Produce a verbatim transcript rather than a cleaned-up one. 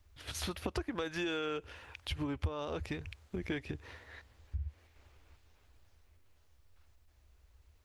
C'est pas toi qui m'a dit euh, tu pourrais pas. Ok, ok, ok.